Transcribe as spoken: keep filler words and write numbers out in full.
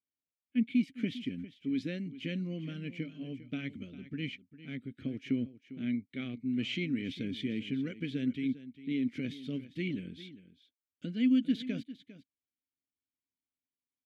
And Keith Christian, who was then General Manager of BAGMA, the British Agricultural and Garden Machinery Association, representing the interests of dealers. And they were discussing